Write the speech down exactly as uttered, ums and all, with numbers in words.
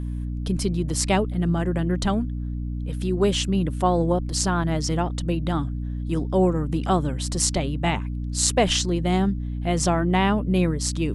continued the scout in a muttered undertone. "If you wish me to follow up the sign as it ought to be done, you'll order the others to stay back, 'specially them as are now nearest you."